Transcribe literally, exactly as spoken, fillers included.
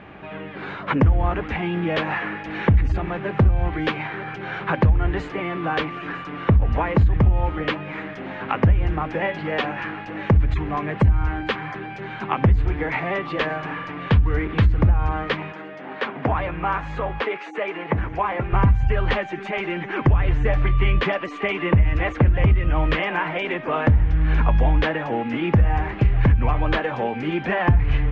I know all the pain, yeah, and some of the glory. I don't understand life, or why it's so boring. I lay in my bed, yeah, for too long a time. I miss where your head, yeah, where it used to lie. Why am I so fixated? Why am I still hesitating? Why is everything devastating and escalating? Oh man, I hate it, but I won't let it hold me back. No, I won't let it hold me back.